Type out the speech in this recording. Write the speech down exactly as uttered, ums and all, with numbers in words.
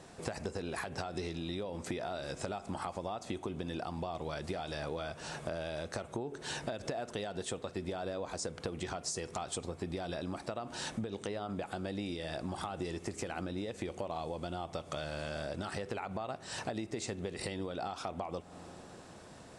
تحدث لحد هذه اليوم في ثلاث محافظات في كل من الأنبار وديالى وكركوك. ارتأت قيادة شرطة ديالى وحسب توجيهات السيد قائد شرطة ديالى المحترم بالقيام بعملية محاذية لتلك العملية في قرى ومناطق ناحية العبارة اللي تشهد بالحين والآخر بعض